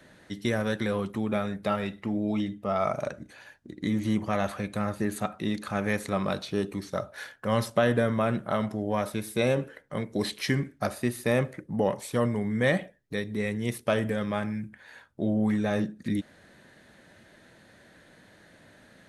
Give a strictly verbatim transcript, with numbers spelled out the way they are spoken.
et qu'avec les retours dans le temps et tout, il part, il vibre à la fréquence, il, sa- il traverse la matière et tout ça. Donc, Spider-Man a un pouvoir assez simple, un costume assez simple. Bon, si on nous met les derniers Spider-Man où il a